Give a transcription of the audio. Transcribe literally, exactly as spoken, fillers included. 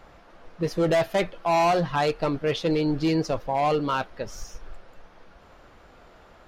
This would affect all high compression engines of all makes.